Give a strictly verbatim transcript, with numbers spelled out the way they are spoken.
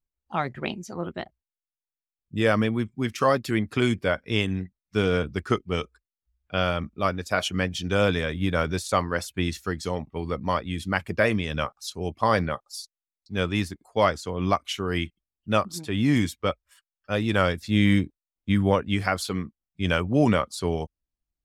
our greens a little bit. Yeah, I mean, we've we've tried to include that in the the cookbook. Um, like Natasha mentioned earlier, you know, there's some recipes, for example, that might use macadamia nuts or pine nuts. You know, these are quite sort of luxury nuts mm-hmm. to use, but uh, you know, if you you want you have some, you know, walnuts or